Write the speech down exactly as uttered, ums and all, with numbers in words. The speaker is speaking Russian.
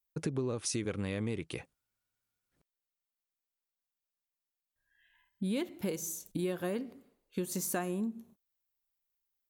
Ты была в Северной Америке. Երբ ես եղել Հյուսիսային